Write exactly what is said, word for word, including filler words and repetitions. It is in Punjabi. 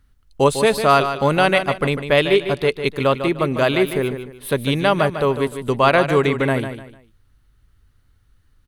ਉਸੇ ਸਾਲ ਉਹਨਾਂ ਨੇ ਆਪਣੀ ਪਹਿਲੀ ਅਤੇ ਇਕਲੌਤੀ ਬੰਗਾਲੀ ਫਿਲਮ ਸਗੀਨਾ ਮਹਤੋ ਵਿੱਚ ਦੁਬਾਰਾ ਜੋੜੀ ਬਣਾਈ।